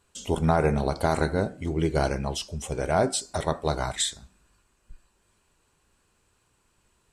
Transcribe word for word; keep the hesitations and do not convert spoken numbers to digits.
Tornaren a la càrrega i obligaren als confederats a replegar-se.